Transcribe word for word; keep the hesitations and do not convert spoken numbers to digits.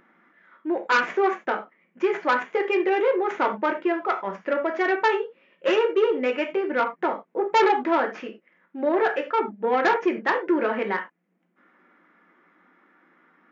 ମୁଁ ଆଶ୍ୱସ୍ତ ଯେ ସ୍ୱାସ୍ଥ୍ୟ କେନ୍ଦ୍ରରେ ମୋ ସମ୍ପର୍କୀୟଙ୍କ ଅସ୍ତ୍ରୋପଚାର ପାଇଁ ଏ ବି ନେଗେଟିଭ ରକ୍ତ ଉପଲବ୍ଧ ଅଛି। ମୋର ଏକ ବଡ଼ ଚିନ୍ତା ଦୂର ହେଲା।